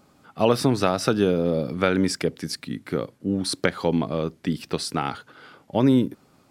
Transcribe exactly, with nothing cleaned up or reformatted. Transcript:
Ale som v zásade veľmi skeptický k úspechom týchto snách. Oni